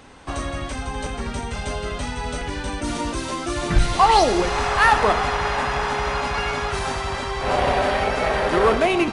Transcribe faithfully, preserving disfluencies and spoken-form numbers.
Oh, it's Abra! The remaining